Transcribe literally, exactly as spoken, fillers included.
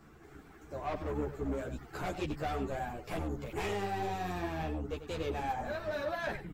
तो आप लोगों को मैं अभी खा के दिखाऊंगा ठंड देखते रहना।